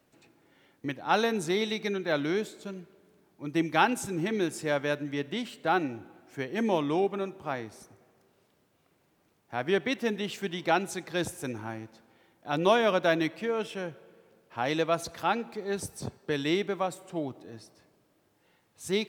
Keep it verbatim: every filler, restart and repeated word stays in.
Mit allen Seligen und Erlösten und dem ganzen Himmelsheer werden wir dich dann für immer loben und preisen. Herr, wir bitten dich für die ganze Christenheit. Erneuere deine Kirche, heile, was krank ist, belebe, was tot ist. Segne